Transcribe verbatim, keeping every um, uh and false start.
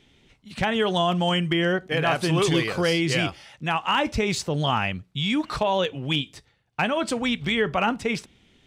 Kind of your lawn mowing beer, it nothing too is. crazy. Yeah. Now, I taste the lime. You call it wheat. I know it's a wheat beer, but I'm tasting